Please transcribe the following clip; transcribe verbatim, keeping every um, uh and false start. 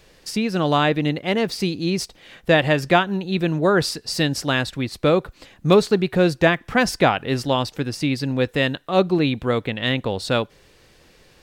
Season alive in an N F C East that has gotten even worse since last we spoke, mostly because Dak Prescott is lost for the season with an ugly broken ankle. So